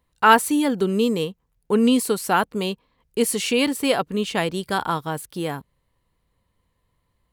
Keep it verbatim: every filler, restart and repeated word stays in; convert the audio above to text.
آسی الدنی نے انیس سو ساتھ میں اس شعر سے اپنی شاعری کا آغاز کیا ۔